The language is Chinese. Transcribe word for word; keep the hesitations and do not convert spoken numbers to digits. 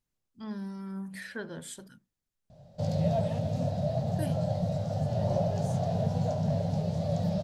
嗯，是的，是的，对。